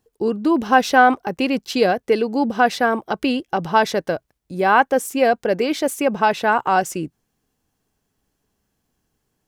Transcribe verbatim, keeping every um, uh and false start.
उर्दूभाषाम् अतिरिच्य तेलुगुभाषाम् अपि अभाषत, या तस्य प्रदेशस्य भाषा आसीत्।